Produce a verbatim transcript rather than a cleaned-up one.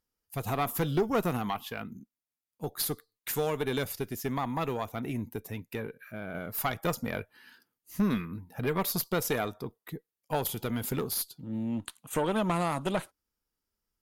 För att hade han förlorat den här matchen och så kvar vid det löftet till sin mamma då att han inte tänker eh, fightas mer. Hmm, hade det varit så speciellt och avsluta med en förlust? Mm. Frågan är om han hade lagt